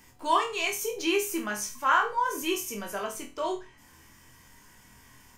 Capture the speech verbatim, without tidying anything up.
conhecidíssimas, famosíssimas. Ela citou